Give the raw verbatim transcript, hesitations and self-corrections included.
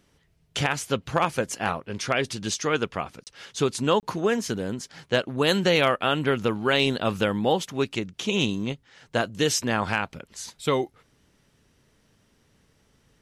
casts the prophets out and tries to destroy the prophets. So it's no coincidence that when they are under the reign of their most wicked king, that this now happens. So